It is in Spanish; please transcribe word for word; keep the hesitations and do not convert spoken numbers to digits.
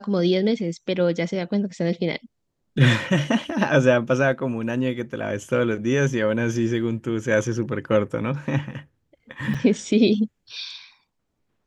como diez meses, pero ya se da cuenta que está en el final. O sea, han pasado como un año de que te la ves todos los días y aún así, según tú, se hace súper corto, ¿no? Sí.